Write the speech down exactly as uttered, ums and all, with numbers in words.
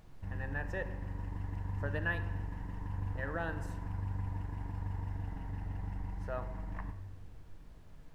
And then that's it for the night. It runs. So